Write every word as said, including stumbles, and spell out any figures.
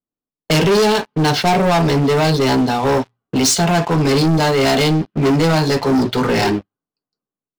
Herria Nafarroa mendebaldean dago, Lizarrako merindadearen mendebaldeko muturrean.